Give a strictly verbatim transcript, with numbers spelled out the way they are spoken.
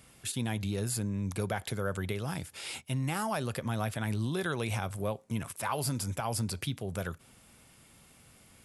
interesting ideas and go back to their everyday life. And now I look at my life and I literally have, well, you know, thousands and thousands of people that are